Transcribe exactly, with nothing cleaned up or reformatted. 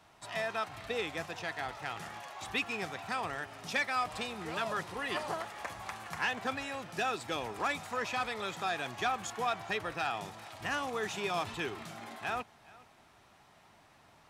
Add up big at the checkout counter. Speaking of the counter, check out team number three. And Camille does go right for a shopping list item, Job Squad paper towels. Now where's she off to? Now